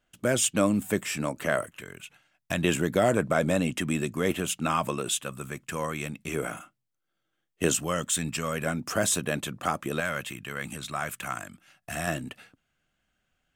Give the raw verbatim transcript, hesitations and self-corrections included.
best-known fictional characters, and is regarded by many to be the greatest novelist of the Victorian era. His works enjoyed unprecedented popularity during his lifetime, and,